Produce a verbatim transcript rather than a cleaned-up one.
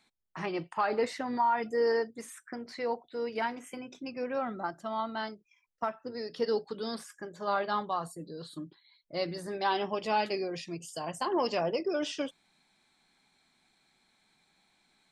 Hani paylaşım vardı, bir sıkıntı yoktu. Yani seninkini görüyorum ben. Tamamen farklı bir ülkede okuduğun sıkıntılardan bahsediyorsun. Ee, bizim yani hocayla görüşmek istersen hocayla görüşürsün.